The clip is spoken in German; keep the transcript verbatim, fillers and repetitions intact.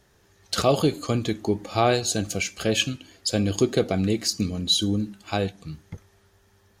Traurig konnte Gopal sein Versprechen, seine Rückkehr beim nächsten Monsun, halten.